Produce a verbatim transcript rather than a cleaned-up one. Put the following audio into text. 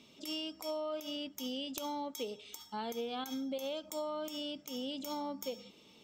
जी कोई तीजों पे, हरे अम्बे कोई तीजों पे।